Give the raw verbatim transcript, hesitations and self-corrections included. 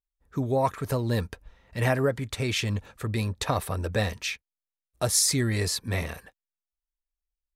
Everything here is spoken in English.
who walked with a limp and had a reputation for being tough on the bench. A serious man.